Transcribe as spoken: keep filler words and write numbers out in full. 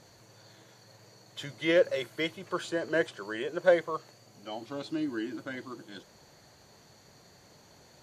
to get a fifty percent mixture. Read it in the paper. Don't trust me, read it in the paper. It's